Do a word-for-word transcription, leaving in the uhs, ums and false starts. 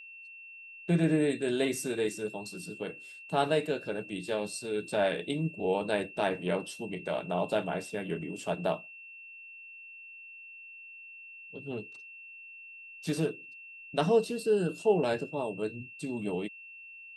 对对对对对，类似类似红十字会，它那个可能比较是在英国那一带比较出名的，然后在马来西亚有流传到。嗯哼，就是，然后就是后来的话，我们就有一